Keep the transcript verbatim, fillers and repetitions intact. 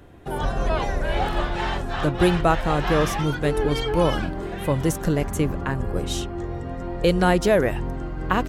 The Bring Back Our Girls movement was born from this collective anguish. In Nigeria,